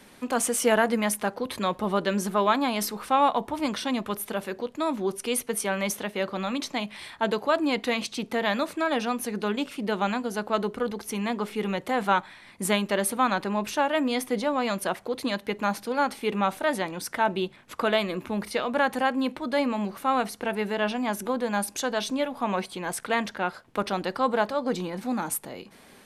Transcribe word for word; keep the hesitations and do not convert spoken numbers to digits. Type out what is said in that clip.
Ta sesja Rady Miasta Kutno. Powodem zwołania jest uchwała o powiększeniu podstrefy Kutno w łódzkiej specjalnej strefie ekonomicznej, a dokładnie części terenów należących do likwidowanego zakładu produkcyjnego firmy Teva. Zainteresowana tym obszarem jest działająca w Kutnie od piętnastu lat firma Frezenius Kabi. W kolejnym punkcie obrad radni podejmą uchwałę w sprawie wyrażenia zgody na sprzedaż nieruchomości na Sklęczkach. Początek obrad o godzinie dwunastej.